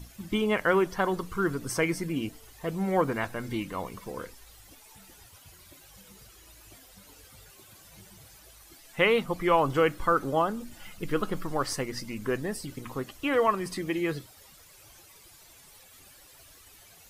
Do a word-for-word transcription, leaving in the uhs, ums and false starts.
being an early title to prove that the Sega C D had more than F M V going for it. Hey, hope you all enjoyed part one. If you're looking for more Sega C D goodness, you can click either one of these two videos